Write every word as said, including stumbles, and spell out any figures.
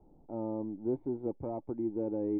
Um, this is a property that a